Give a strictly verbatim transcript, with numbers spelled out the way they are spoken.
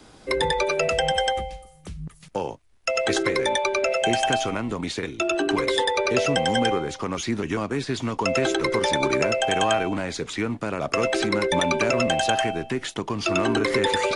Oh. Esperen. Está sonando mi cel. Pues, es un número desconocido. Yo a veces no contesto por seguridad, pero haré una excepción para la próxima. Mandar un mensaje de texto con su nombre. Jejeje.